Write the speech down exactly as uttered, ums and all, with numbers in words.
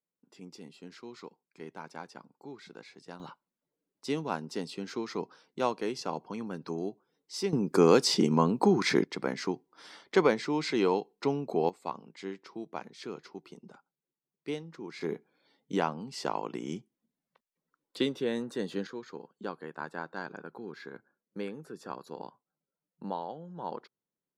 听建勋叔叔给大家讲故事的时间了。今晚建勋叔叔要给小朋友们读《性格启蒙故事》这本书。这本书是由中国纺织出版社出品的，编著是杨小黎。今天建勋叔叔要给大家带来的故事名字叫做毛毛虫。